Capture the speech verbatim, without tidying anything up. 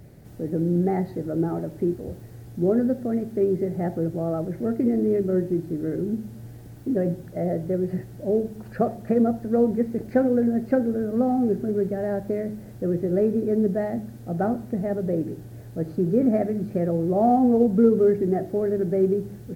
with a massive amount of people. One of the funny things that happened while I was working in the emergency room, you know, uh, there was an old truck came up the road just a chuggling and chuggling along. As when we got out there, there was a lady in the back about to have a baby. But she did have it, and she had old long old bloomers, and that poor little baby was